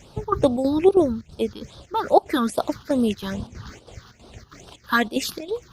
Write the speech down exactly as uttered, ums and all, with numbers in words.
Burada boğulurum dedi. Ben okyanusa atlamayacağım. Kardeşleri